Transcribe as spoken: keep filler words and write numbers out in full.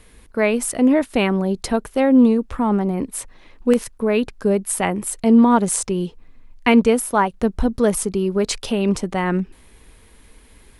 Grace and her family took their new prominence with great good sense and modesty, and disliked the publicity which came to them.